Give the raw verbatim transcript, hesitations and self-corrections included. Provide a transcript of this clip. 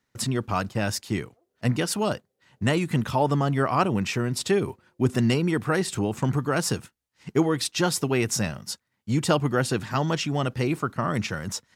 It's in your podcast queue. And guess what? Now you can call them on your auto insurance too with the Name Your Price tool from Progressive. It works just the way it sounds. You tell Progressive how much you want to pay for car insurance,